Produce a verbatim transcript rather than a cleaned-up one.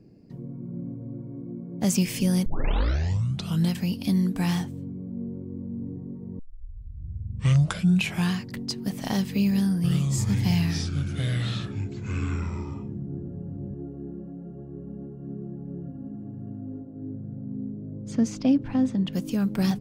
as you feel it on every in-breath and contract with every release of air. Of air. So stay present with your breath